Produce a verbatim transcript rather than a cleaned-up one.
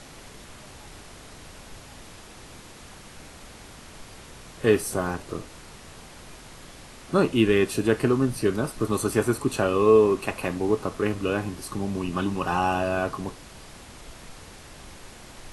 Exacto. No, y de hecho, ya que lo mencionas, pues no sé si has escuchado que acá en Bogotá, por ejemplo, la gente es como muy malhumorada, como